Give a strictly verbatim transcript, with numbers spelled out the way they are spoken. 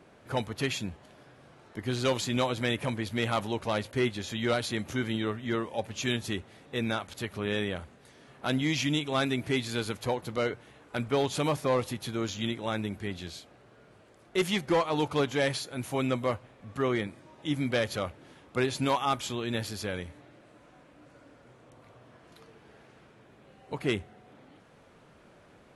competition, because there's obviously not as many companies may have localized pages, so you're actually improving your, your opportunity in that particular area. And use unique landing pages, as I've talked about, and build some authority to those unique landing pages. If you've got a local address and phone number, brilliant, even better, but it's not absolutely necessary. Okay.